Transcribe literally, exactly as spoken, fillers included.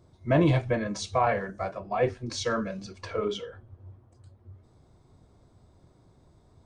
Many have been inspired by the life and sermons of Tozer.